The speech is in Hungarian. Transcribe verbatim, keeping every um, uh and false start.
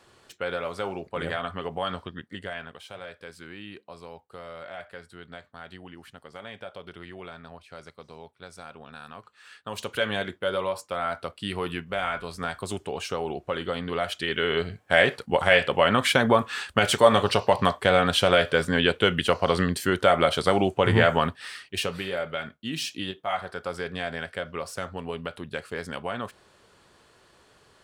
És például az Európa Ligának, meg a Bajnokok Ligájának a selejtezői, azok elkezdődnek már júliusnak az elején, tehát addig jó lenne, hogyha ezek a dolgok lezárulnának. Na most a Premier League például azt találta ki, hogy beáldoznák az utolsó Európa Liga indulást érő helyt, helyet a bajnokságban, mert csak annak a csapatnak kellene selejtezni, hogy a többi csapat az mint főtáblás az Európa Ligában uh-huh. és a bé el-ben is, így egy pár hetet azért nyernének ebből a szempontból, hogy be tudják fejezni a bajnokságot.